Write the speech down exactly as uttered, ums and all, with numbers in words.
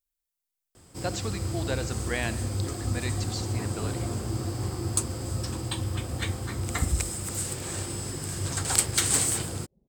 That's really cool that as a brand, you're committed to sustainability.